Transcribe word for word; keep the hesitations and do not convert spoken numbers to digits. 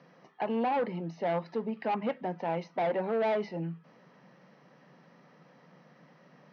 allowed himself to become hypnotized by the horizon.